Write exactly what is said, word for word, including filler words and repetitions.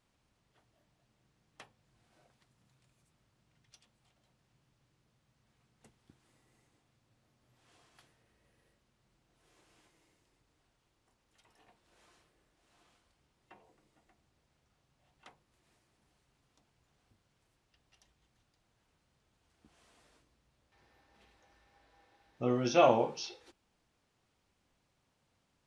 The result